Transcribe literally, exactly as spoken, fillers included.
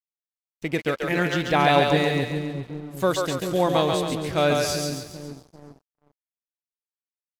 to get their energy dialed in, first and foremost, because